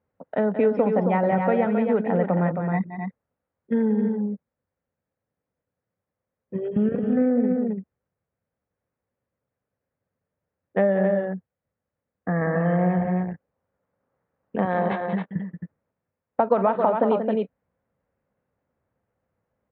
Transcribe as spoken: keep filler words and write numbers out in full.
เออฟิลส่งสัญญาณแล้วก็ยังไม่หยุดอะไรประมาณประมาณนะอืมอืมเอออ่าอ่าปรากฏว่าเขาสนิทสนิท